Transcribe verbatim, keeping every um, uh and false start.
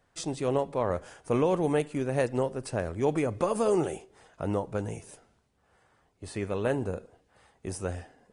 You'll not borrow. The Lord will make you the head, not the tail. You'll be above only and not beneath. You see, the lender is the